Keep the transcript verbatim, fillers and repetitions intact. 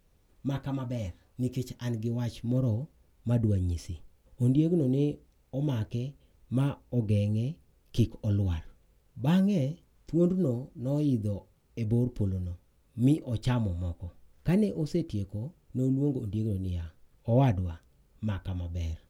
maka maber nikech an gi wach moro madwa nyisi. Ondiegno ne omake ma ogeng'e kik olwar. Bang'e thuondno noidho e bor polono mi ochamo moko. Kane osetieko noluongo ondiegno niya, owadwa maka maber.